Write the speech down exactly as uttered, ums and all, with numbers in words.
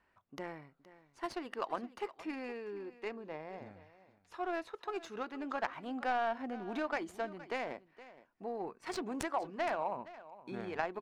네. 사실 이게 언택트 때문에 네. 서로의 소통이 줄어드는 것 아닌가 하는 우려가 있었는데 뭐 사실 문제가 없네요. 이 네. 라이브